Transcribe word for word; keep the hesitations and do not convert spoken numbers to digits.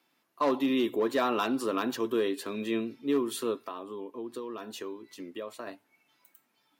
奥地利国家男子篮球队曾经六次打入欧洲篮球锦标赛。